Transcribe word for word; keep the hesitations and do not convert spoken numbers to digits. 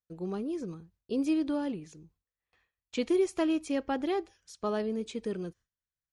гуманизма – индивидуализм. Четыре столетия подряд, с половины четырнадцатого